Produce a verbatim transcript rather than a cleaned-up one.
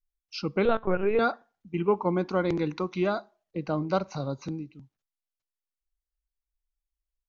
Sopelako herria, Bilboko metroaren geltokia eta hondartza batzen ditu.